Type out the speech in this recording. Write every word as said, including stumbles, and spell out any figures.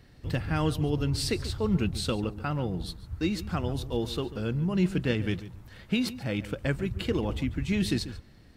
to house more than six hundred solar panels. These panels also earn money for David. He's paid for every kilowatt he produces,